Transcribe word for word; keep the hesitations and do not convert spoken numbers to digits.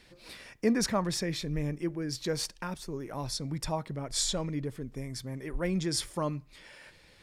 In this conversation, man, it was just absolutely awesome. We talk about so many different things, man. It ranges from